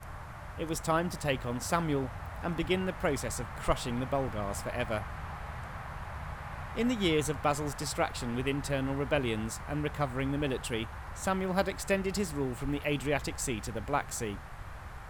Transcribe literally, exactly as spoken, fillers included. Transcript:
It was time to take on Samuel and begin the process of crushing the Bulgars forever. In the years of Basil's distraction with internal rebellions and recovering the military, Samuel had extended his rule from the Adriatic Sea to the Black Sea.